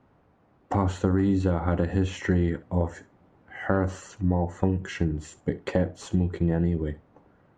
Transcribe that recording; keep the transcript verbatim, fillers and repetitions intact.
Pastoriza had a history of hearth malfunctions but kept smoking anyway.